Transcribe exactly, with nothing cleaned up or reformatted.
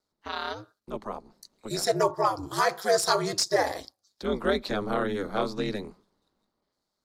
Huh? No problem. We he said it. No problem. Hi, Chris. How are you today? Doing great, Kim. How are you? How's leading?